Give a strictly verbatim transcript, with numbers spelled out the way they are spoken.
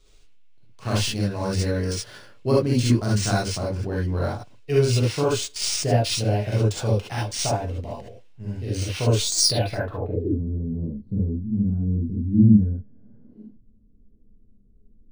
crushing it in all these areas. What made you unsatisfied with where you were at? It was the first steps that I ever took outside of the bubble. Mm-hmm. It was the first step I took. So when I was a junior,